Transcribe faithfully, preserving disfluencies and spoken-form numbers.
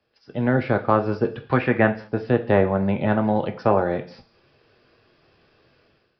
This inertia causes it to push against the setae when the animal accelerates.